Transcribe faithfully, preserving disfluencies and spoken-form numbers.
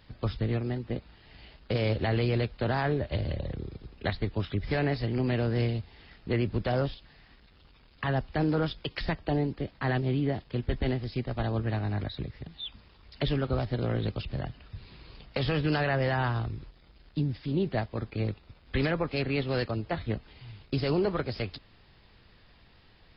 posteriormente eh, la ley electoral, eh, las circunscripciones, el número de, de diputados, adaptándolos exactamente a la medida que el P P necesita para volver a ganar las elecciones. Eso es lo que va a hacer Dolores de Cospedal. Eso es de una gravedad infinita, porque primero porque hay riesgo de contagio y segundo porque se